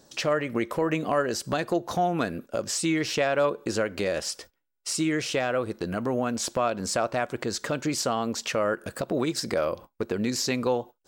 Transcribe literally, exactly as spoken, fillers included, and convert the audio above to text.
Charting recording artist Michael Coleman of Seer Shadow is our guest. Seer Shadow hit the number one spot in South Africa's country songs chart a couple weeks ago with their new single,